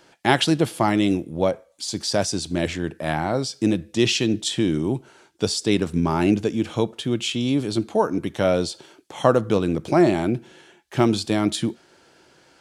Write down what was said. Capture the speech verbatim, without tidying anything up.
actually defining what success is measured as, in addition to the state of mind that you'd hope to achieve, is important, because part of building the plan comes down to